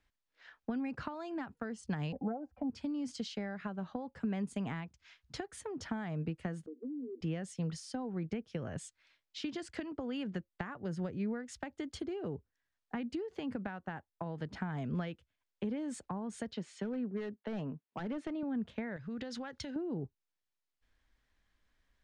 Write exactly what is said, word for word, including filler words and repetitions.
When recalling that first night, Rose continues to share how the whole commencing act took some time because the idea seemed so ridiculous. She just couldn't believe that that was what you were expected to do. I do think about that all the time. Like, it is all such a silly, weird thing. Why does anyone care who does what to who?